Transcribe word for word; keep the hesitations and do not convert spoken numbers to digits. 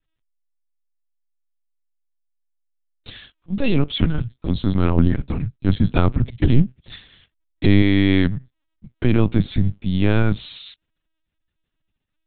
Un taller opcional, entonces no era obligatorio. Yo sí estaba porque quería. Eh, pero te sentías